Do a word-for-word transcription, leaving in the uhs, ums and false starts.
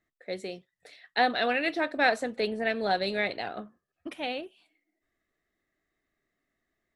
Crazy. Um, I wanted to talk about some things that I'm loving right now. Okay.